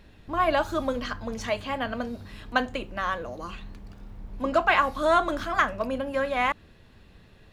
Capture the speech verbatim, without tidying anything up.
ไม่แล้วคือมึงมึงใช้แค่นั้นมันมันติดนานเหรอวะมึงก็ไปเอาเพิ่มมึงข้างหลังก็มีตั้งเยอะแยะ